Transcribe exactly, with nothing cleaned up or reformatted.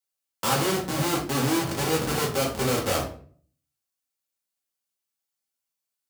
আগের পুজোর বহু ছোট ছোট প্রার্থনার কাজ